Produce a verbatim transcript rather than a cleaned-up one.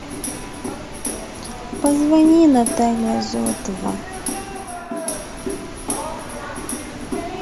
позвони наталья зотова